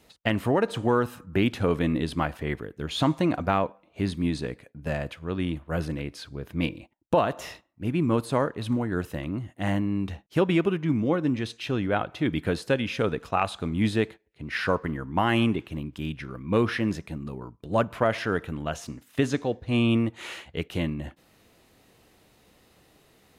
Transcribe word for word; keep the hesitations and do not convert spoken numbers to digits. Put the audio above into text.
And for what it's worth, Beethoven is my favorite. There's something about his music that really resonates with me. But maybe Mozart is more your thing, and he'll be able to do more than just chill you out too, because studies show that classical music can sharpen your mind, it can engage your emotions, it can lower blood pressure, it can lessen physical pain, it can